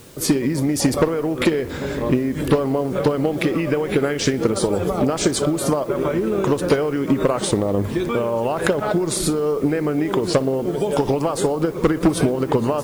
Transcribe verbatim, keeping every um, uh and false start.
Iz misije, iz prve ruke i to je, mom, to je momke i devojke najviše interesovalo. Naše iskustva kroz teoriju i praksu, naravno. Ovakav kurs nema niko, samo kod vas ovde, prvi put smo ovde kod vas.